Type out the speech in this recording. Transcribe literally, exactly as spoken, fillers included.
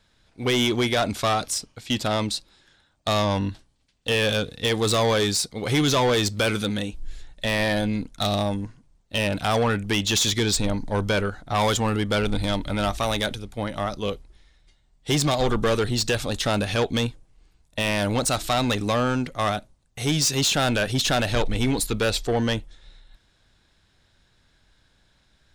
we we got in fights a few times. Um, it it was always he was always better than me, and um and I wanted to be just as good as him or better. I always wanted to be better than him, and then I finally got to the point. All right, look, he's my older brother. He's definitely trying to help me, and once I finally learned, all right, he's he's trying to he's trying to help me. He wants the best for me.